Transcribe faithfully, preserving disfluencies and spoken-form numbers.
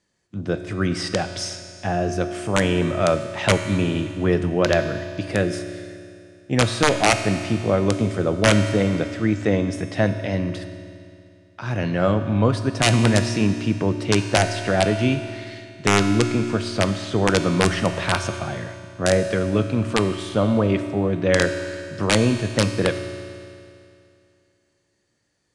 the three steps as a frame of help me with whatever. Because, you know, so often people are looking for the one thing, the three things, the ten, and I don't know, most of the time when I've seen people take that strategy, they're looking for some sort of emotional pacifier, right? They're looking for some way for their brain to think that if